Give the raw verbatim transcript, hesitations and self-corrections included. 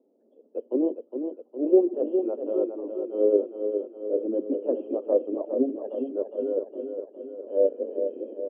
umum teşkilatları, bir teşkilatlarına, umum teşkilatları